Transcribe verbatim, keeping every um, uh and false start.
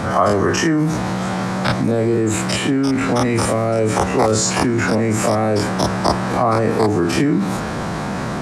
pi over two, negative two twenty-five plus two twenty-five pi over two.